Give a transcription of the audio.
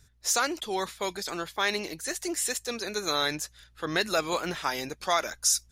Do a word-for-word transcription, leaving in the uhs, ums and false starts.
Suntour focused on refining existing systems and designs for mid-level and high-end products.